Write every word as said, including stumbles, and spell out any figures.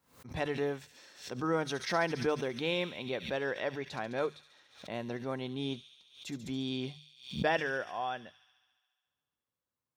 competitive. The Bruins are trying to build their game and get better every time out, and they're going to need to be better on